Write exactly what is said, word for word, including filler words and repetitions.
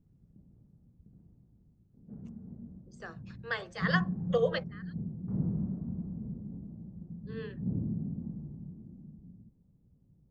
Giời, mày chán lắm, đố mày chán lắm. Ừm.